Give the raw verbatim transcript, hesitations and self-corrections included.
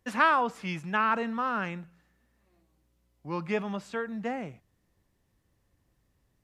his house, he's not in mine. We'll give him a certain day.